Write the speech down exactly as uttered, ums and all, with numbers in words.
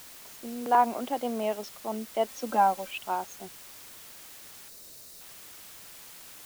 lagen unter dem Meeresgrund der Tsugaru-Straße.